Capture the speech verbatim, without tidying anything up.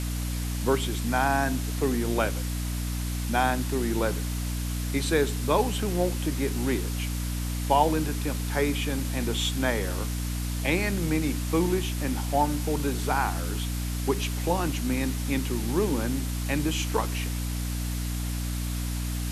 verses nine through eleven. nine through eleven. He says, those who want to get rich fall into temptation and a snare and many foolish and harmful desires which plunge men into ruin and destruction.